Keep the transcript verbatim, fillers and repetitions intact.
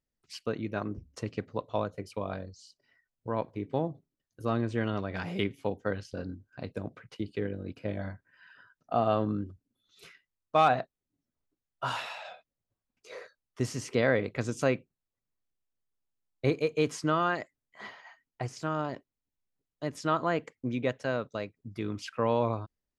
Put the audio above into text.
split you down ticket politics wise. We're all people. As long as you're not like a hateful person, I don't particularly care. Um, but uh, this is scary because it's like it, it, it's not. It's not. It's not like you get to like doom scroll